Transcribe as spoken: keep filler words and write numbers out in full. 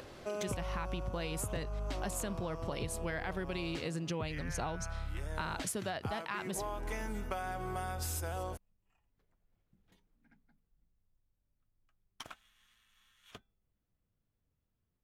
just a happy place, that a simpler place where everybody is enjoying themselves. Uh, so that that atmosphere. Walking by myself.